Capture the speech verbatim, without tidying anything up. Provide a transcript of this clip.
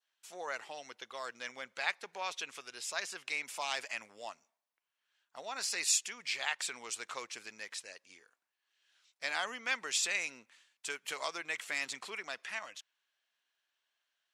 four at home with the Garden, then went back to Boston for the decisive Game five and won. I want to say Stu Jackson was the coach of the Knicks that year. And I remember saying to, to other Knicks fans, including my parents,